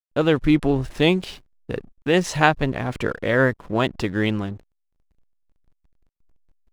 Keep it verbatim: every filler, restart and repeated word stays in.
Other people think that this happened after Eric went to Greenland.